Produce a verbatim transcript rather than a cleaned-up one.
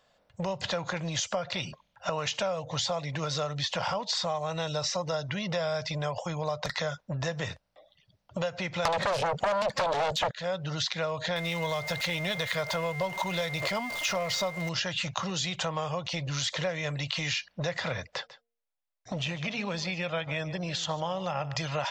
بۆ پتەوکردنی سوپاکەی. ئەوەش تاوەکو ساڵی دوو هەزار و بیست و حەوت ساڵانە لە سەدا دوی داهاتی ناوخۆی وڵاتەکە دەبێت. بە پێیپلانەکە ژاپۆن نەک تەنها چەکە دروستکراوەکانی وڵاتەکەی نوێ دەکاتەوە، بەڵکو لای دیکەم چوارسەد موشەکی کروزی تۆماهۆکی دروستکراوی ئەمریکیش دەکڕێت. جێگیری وەزیری ڕاگەیاندنی سۆمال عەبدیڕەحمان